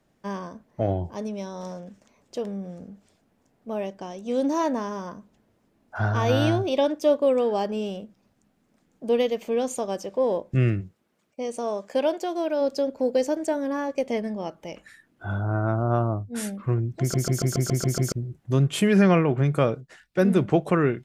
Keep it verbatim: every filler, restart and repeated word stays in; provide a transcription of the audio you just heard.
아, 어, 아니면 좀 뭐랄까 윤하나 아이유 아, 이런 쪽으로 많이 노래를 불렀어가지고 음, 그래서 그런 쪽으로 좀 곡을 선정을 하게 되는 것 같아. 아, 음, 그럼 넌 취미생활로 그러니까 밴드 음. 보컬을